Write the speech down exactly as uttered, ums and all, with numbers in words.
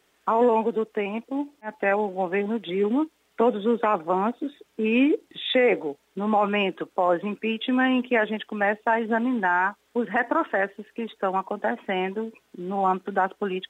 Ao longo do tempo, até o governo Dilma, todos os avanços e chego no momento pós-impeachment em que a gente começa a examinar os retrocessos que estão acontecendo no âmbito das políticas